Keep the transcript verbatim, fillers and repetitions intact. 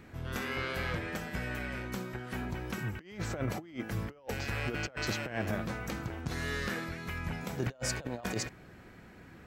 Beef and wheat built the Texas Panhandle. The dust coming off these